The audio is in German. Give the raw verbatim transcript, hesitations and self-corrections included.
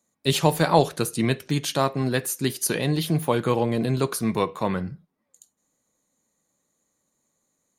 Ich hoffe auch, dass die Mitgliedstaaten letztlich zu ähnlichen Folgerungen in Luxemburg kommen.